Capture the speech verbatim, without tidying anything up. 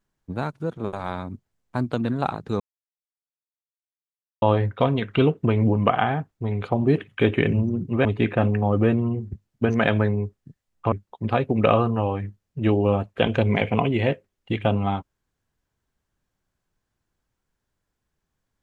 cảm giác rất là an tâm đến lạ thường. Rồi có những cái lúc mình buồn bã, mình không biết kể chuyện với mình, chỉ cần ngồi bên bên mẹ mình thôi cũng thấy cũng đỡ hơn rồi, dù là chẳng cần mẹ phải nói gì hết, chỉ cần là